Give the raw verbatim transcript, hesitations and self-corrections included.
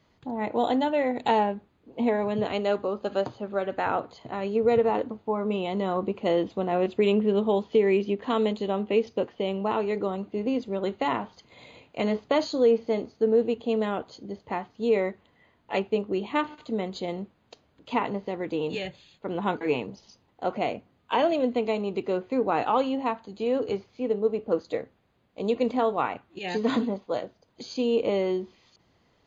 All right, well, another uh, heroine that I know both of us have read about. Uh, you read about it before me, I know, because when I was reading through the whole series, you commented on Facebook saying, wow, you're going through these really fast. And especially since the movie came out this past year, I think we have to mention Katniss Everdeen yes. from the Hunger Games. Okay, I don't even think I need to go through why. All you have to do is see the movie poster, and you can tell why yeah. she's on this list. She is